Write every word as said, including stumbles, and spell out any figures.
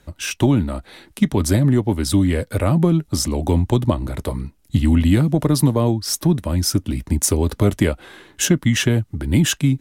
Štolna, ki pod zemljo povezuje Rabelj z Logom pod Mangartom. Julija bo praznoval sto dvajsetletnico odprtja, še piše beneški